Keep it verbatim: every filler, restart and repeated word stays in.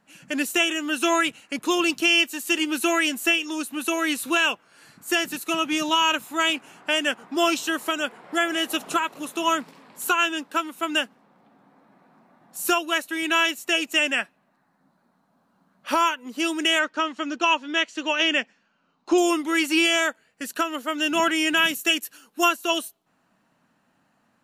in the state of Missouri, including Kansas City, Missouri, and Saint Louis, Missouri as well. Since it's going to be a lot of rain and uh, moisture from the remnants of Tropical Storm Simon coming from the southwestern United States, and uh, hot and humid air coming from the Gulf of Mexico, and uh, cool and breezy air is coming from the northern United States. Once those